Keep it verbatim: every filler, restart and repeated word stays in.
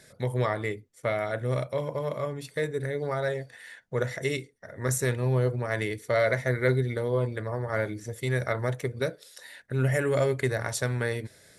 مغمى عليه، فاللي هو اه اه اه مش قادر هيغمى عليا. وراح ايه مثلا ان هو يغمى عليه، فراح الراجل اللي هو اللي معاهم على السفينة على المركب ده قال له حلو قوي كده عشان ما